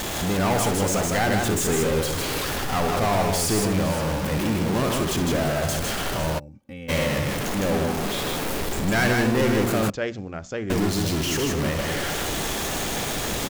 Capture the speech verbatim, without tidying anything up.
Then also once I got into sales, I would call sitting um, and eating lunch with you guys. Um, and, you know, not in a negative connotation when I say this, this is just true, man.